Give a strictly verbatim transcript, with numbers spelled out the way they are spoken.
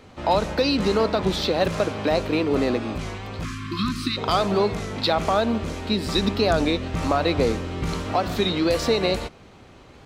और कई दिनों तक उस शहर पर ब्लैक रेन होने लगी। बहुत से आम लोग जापान की जिद के आगे मारे गए और फिर यूएसए ने